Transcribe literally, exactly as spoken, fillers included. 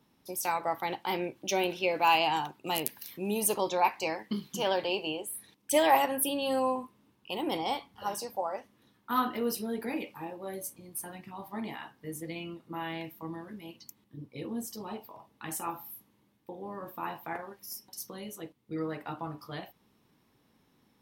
from Style Girlfriend. I'm joined here by uh, my musical director, Taylor Davies. Taylor, I haven't seen you in a minute. How was your fourth? Um, it was really great. I was in Southern California visiting my former roommate, and it was delightful. I saw four or five fireworks displays. Like, we were, like, up on a cliff.